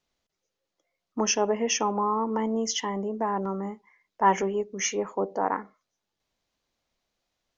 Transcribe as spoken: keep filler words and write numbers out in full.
مشابه شما من نیز چندین برنامه بر روی گوشی خود دارم.